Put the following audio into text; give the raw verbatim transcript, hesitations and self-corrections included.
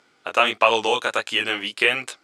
A tam mi padol do oka taký jeden víkend,